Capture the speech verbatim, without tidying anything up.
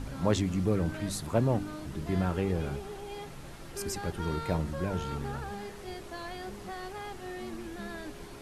Moi j'ai eu du bol en plus, vraiment, de démarrer, euh, parce que c'est pas toujours le cas en doublage. Et, euh,